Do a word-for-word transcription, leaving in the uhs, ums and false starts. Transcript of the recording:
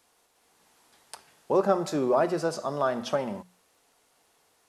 Welcome to I T S S Online Training.